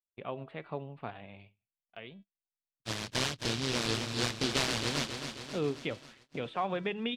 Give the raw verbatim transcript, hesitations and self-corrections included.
thì ông sẽ không phải ấy. À, thế là kiểu như là, là, là tự do rồi đúng không? Ừ, kiểu kiểu so với bên Mỹ